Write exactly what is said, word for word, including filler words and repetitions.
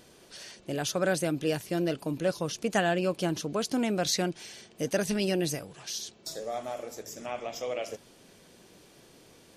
de las obras de ampliación del complejo hospitalario, que han supuesto una inversión de trece millones de euros. Se van a recepcionar las obras de